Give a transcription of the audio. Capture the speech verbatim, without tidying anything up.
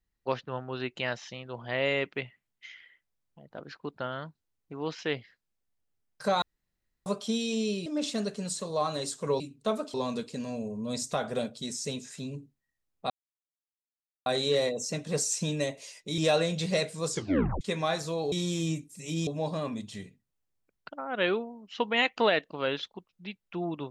Gosto de uma musiquinha assim, do rapper. Aí tava escutando. E você? Tava aqui mexendo aqui no celular, né? Scroll. Tava aqui rolando aqui no, no Instagram aqui sem fim. Aí é sempre assim, né? E além de rap, você o que mais o e, e o Mohamed? Cara, eu sou bem eclético, velho. Eu escuto de tudo.